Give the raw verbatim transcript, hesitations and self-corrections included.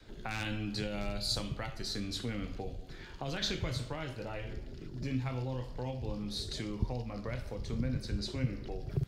and uh, some practice in swimming pool. I was actually quite surprised that I didn't have a lot of problems to hold my breath for two minutes in the swimming pool.